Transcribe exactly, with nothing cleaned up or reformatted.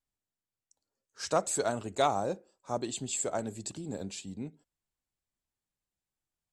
Statt für ein Regal habe ich mich für eine Vitrine entschieden.